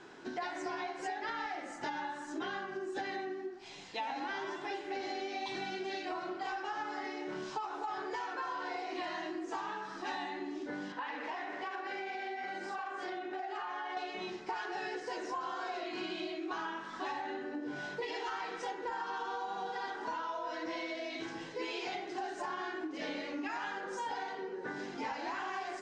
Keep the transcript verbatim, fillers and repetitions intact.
Das Weibchen heißt das Mannsen, der Mann spricht wenig und dabei auch von der beugen Sachen. Ein kräftiger Biss vor Simpelei kann höchstens Freude machen. Die Reizen plaudern Frauen nicht, wie interessant im Ganzen. Ja, ja, es